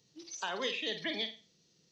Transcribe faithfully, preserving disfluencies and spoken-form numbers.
I wish he'd bring it.